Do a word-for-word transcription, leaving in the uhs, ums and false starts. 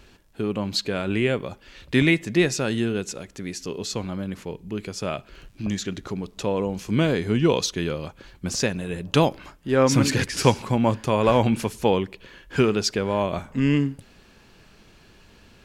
hur de ska leva. Det är lite det så här djurrättsaktivister och sådana människor brukar säga, ni ska inte komma och tala om för mig hur jag ska göra. Men sen är det de ja, som ska det... komma och tala om för folk hur det ska vara. Mm.